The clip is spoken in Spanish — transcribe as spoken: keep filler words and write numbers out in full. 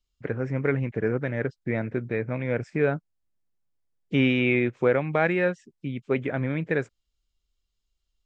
empresas siempre les interesa tener estudiantes de esa universidad y fueron varias y pues yo- a mí me interesó